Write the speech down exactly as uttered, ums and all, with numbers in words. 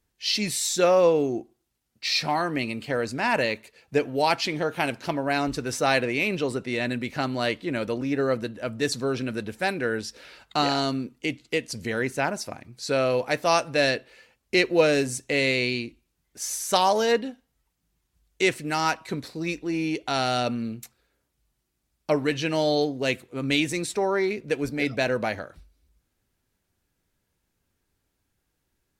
she's so charming and charismatic that watching her kind of come around to the side of the Angels at the end and become like, you know, the leader of the of this version of the Defenders, um, yeah. it it's very satisfying. So I thought that it was a solid, if not completely um, original, like amazing story that was made yeah. better by her.